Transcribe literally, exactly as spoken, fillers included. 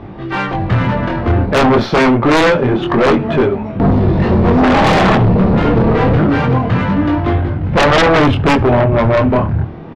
And the sangria is great too. For all these people on the lumber.